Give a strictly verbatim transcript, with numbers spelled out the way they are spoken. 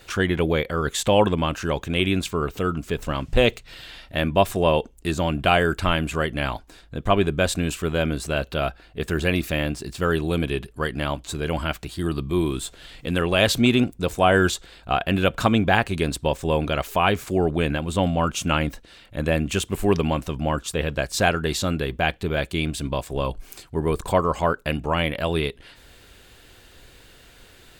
traded away Eric Staal to the Montreal Canadiens for a third and fifth round pick, and Buffalo is on dire times right now. And probably the best news for them is that uh, if there's any fans, it's very limited right now, so they don't have to hear the boos. In their last meeting, the Flyers uh, ended up coming back against Buffalo and got a five four win. That was on March ninth, and then just before the month of March, they had that Saturday-Sunday back-to-back games in Buffalo where both Carter Hart and Brian Elliott